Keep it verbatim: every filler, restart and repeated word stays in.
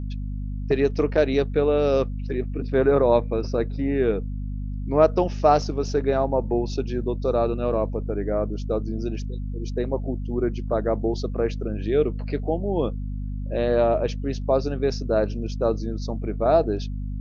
seria trocaria pela seria pela Europa, só que não é tão fácil você ganhar uma bolsa de doutorado na Europa, tá ligado? Os Estados Unidos eles têm, eles têm uma cultura de pagar bolsa para estrangeiro, porque como é, as principais universidades nos Estados Unidos são privadas,